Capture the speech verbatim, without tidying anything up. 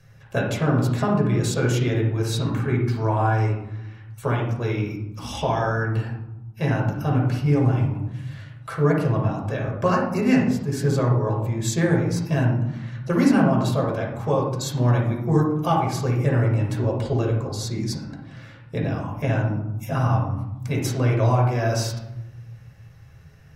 That term has come to be associated with some pretty dry, frankly, hard and unappealing curriculum out there. But it is. This is our Worldview series. And the reason I wanted to start with that quote this morning, we're obviously entering into a political season, you know, and um, it's late August.